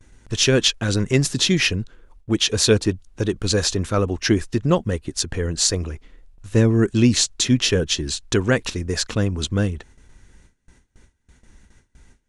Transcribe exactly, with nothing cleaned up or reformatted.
The Church as an institution, which asserted that it possessed infallible truth, did not make its appearance singly. There were at least two churches directly this claim was made.